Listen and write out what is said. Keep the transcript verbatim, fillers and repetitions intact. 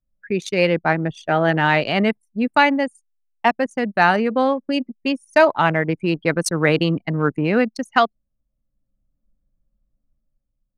appreciated by Michelle and I. And if you find this episode valuable, we'd be so honored if you'd give us a rating and review. It just helps